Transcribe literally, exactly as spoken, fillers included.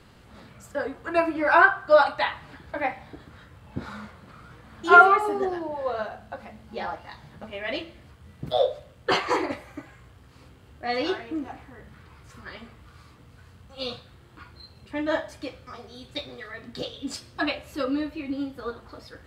So whenever you're up, go like that. Okay. Easier oh. said than done. Okay. Yeah, like that. Okay, ready? Oh. Ready? Sorry, that hurt. It's fine. Eh. Try not to get my knees in your rib cage. Okay, so move your knees a little closer.